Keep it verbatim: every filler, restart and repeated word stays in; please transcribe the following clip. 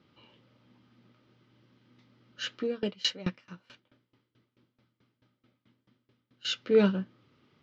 Spüre die Schwerkraft. Spüre,